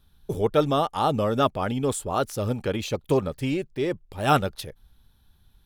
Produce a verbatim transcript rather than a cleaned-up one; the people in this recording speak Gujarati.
હોટલમાં આ નળના પાણીનો સ્વાદ સહન કરી શકતો નથી, તે ભયાનક છે.